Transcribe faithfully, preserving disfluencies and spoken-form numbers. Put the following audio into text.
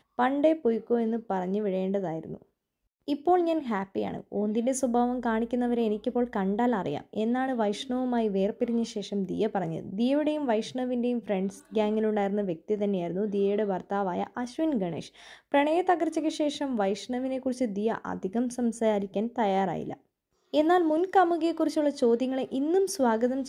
പണ്ടേ പൊയ്ക്കോ എന്ന് പറഞ്ഞു വിടേണ്ടതായിരുന്നു. ഇപ്പോൾ ഞാൻ ഹാപ്പിയാണ്. ഓന്തിൻ്റെ സ്വഭാവം കാണിക്കുന്നവരെ എനിക്കിപ്പോൾ കണ്ടാൽ അറിയാം എന്നാണ് വൈഷ്ണവുമായി വേർപിരിഞ്ഞ ശേഷം ദിയ പറഞ്ഞത്. ദിയയുടെയും വൈഷ്ണവിൻ്റെയും ഫ്രണ്ട്സ് ഗ്യാങ്ങിലുണ്ടായിരുന്ന വ്യക്തി തന്നെയായിരുന്നു ദിയയുടെ ഭർത്താവായ അശ്വിൻ ഗണേഷ്. പ്രണയ തകർച്ചയ്ക്ക് ശേഷം വൈഷ്ണവിനെ കുറിച്ച് ദിയ അധികം സംസാരിക്കാൻ തയ്യാറായില്ല. എന്നാൽ മുൻ കാമുകിയെക്കുറിച്ചുള്ള ചോദ്യങ്ങളെ ഇന്നും സ്വാഗതം